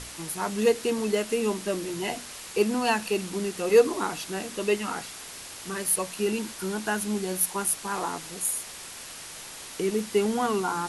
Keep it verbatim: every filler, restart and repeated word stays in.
sabe? Do jeito que tem mulher, tem homem também, né? Ele não é aquele bonitão, eu não acho, né? Eu também não acho. Mas só que ele encanta as mulheres com as palavras. Ele tem uma lábia.